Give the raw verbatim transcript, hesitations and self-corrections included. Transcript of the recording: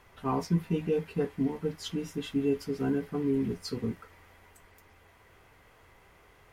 Draußenfeger kehrt Moritz schließlich wieder zu seiner Familie zurück.